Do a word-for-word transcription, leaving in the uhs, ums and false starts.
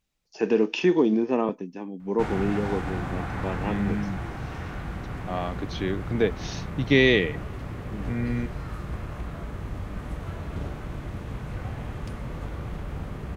제대로 키우고 있는 사람한테 이제 한번 물어보려고 이제 말하는 거지. 음, 아, 그치. 근데 이게, 음, 음,